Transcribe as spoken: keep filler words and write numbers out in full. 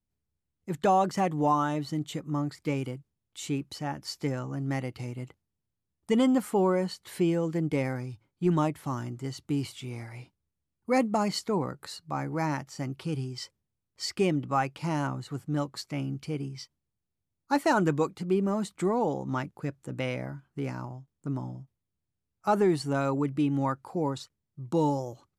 If dogs had wives and chipmunks dated, sheep sat still and meditated, then in the forest, field, and dairy you might find this bestiary, read by storks, by rats and kitties, skimmed by cows with milk-stained titties. I found the book to be most droll, might quip the bear, the owl, the mole. Others, though, would be more coarse. Bull,